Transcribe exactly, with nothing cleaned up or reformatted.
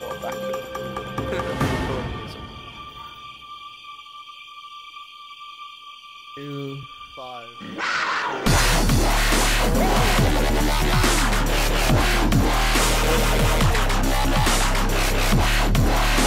Two, five.